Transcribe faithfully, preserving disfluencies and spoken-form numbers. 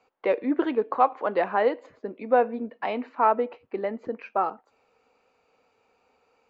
Der übrige Kopf und der Hals sind überwiegend einfarbig glänzend schwarz.